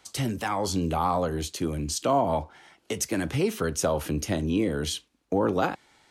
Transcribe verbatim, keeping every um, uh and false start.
ten thousand dollars to install, it's going to pay for itself in ten years or less.